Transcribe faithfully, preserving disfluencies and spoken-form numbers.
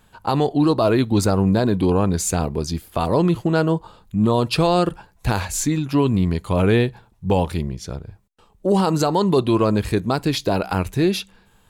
اما او رو برای گذروندن دوران سربازی فرا میخونن و ناچار تحصیل رو نیمه کاره باقی میذاره. او همزمان با دوران خدمتش در ارتش